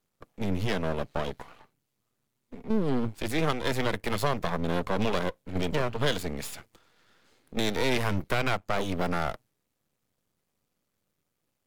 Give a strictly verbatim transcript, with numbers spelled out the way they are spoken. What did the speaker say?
niin hienoilla paikoilla. Mm. Siis ihan esimerkkinä Santahamina, joka on mulle hyvin tuttu yeah. Helsingissä. Niin eihän tänä päivänä